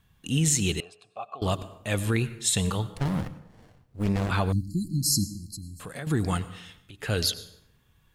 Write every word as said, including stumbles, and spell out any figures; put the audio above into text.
easy it is to buckle up every single time. We know how important secrets are for everyone because